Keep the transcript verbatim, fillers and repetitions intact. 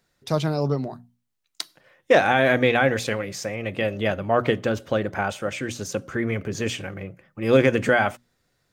touch on it a little bit more. Yeah, I, I mean, I understand what he's saying. Again, yeah, the market does play to pass rushers. It's a premium position. I mean, when you look at the draft,